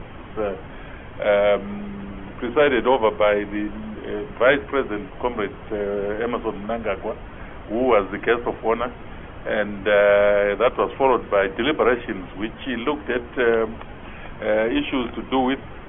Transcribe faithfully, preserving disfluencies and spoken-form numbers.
uh, um, presided over by the uh, Vice President, Comrade uh, Emmerson Mnangagwa, who was the guest of honor, and uh, that was followed by deliberations which looked at um, uh, issues to do with